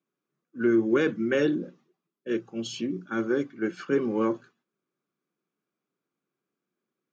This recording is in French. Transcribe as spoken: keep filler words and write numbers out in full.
Le webmail est conçu avec le framework